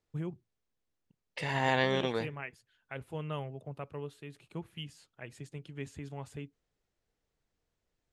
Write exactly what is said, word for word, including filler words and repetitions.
Morreu. Não Caramba. obedecer mais. Aí ele falou, não, vou contar pra vocês o que que eu fiz. Aí vocês têm que ver se vocês vão aceitar